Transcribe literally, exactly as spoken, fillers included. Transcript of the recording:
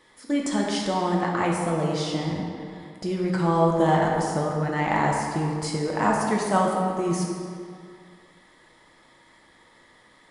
We touched on isolation. Do you recall the episode when I asked you to ask yourself these